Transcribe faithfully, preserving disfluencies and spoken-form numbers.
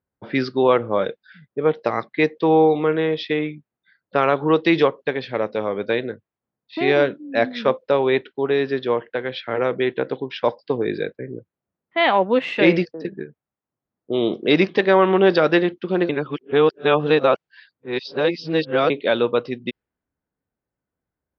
Office গোয়ার হয়। এবার তাকে তো মানে সেই তাড়াহুড়োতেই জ্বরটাকে সারাতে হবে, তাই না? সে হুম আর হুম এক হুম। সপ্তাহ ওয়েট করে যে জ্বরটাকে সারাবে এটা তো খুব শক্ত হয়ে যায়, তাই না? হ্যাঁ, এই অবশ্যই। দিক থেকে হুম এই দিক থেকে আমার মনে হয় যাদের একটুখানি হলেও তাহলে অ্যালোপ্যাথির দিক